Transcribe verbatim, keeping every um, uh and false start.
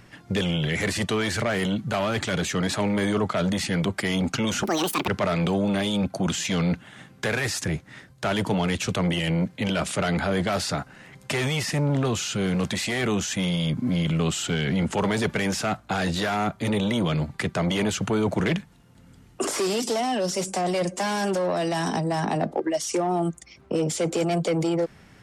del ejército de Israel daba declaraciones a un medio local diciendo que incluso podían estar preparando una incursión terrestre, tal y como han hecho también en la Franja de Gaza. ¿Qué dicen los eh, noticieros y, y los eh, informes de prensa allá en el Líbano? ¿Que también eso puede ocurrir? Sí, claro, se está alertando a la, a la, a la población, eh, se tiene entendido